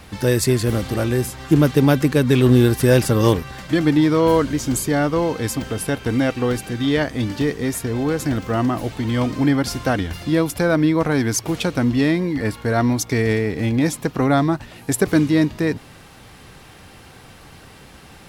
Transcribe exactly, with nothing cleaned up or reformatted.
de Ciencias Naturales y Matemáticas de la Universidad de El Salvador. Bienvenido, licenciado. Es un placer tenerlo este día en Y S U S en el programa Opinión Universitaria. Y a usted, amigo Radio Escucha, también esperamos que en este programa esté pendiente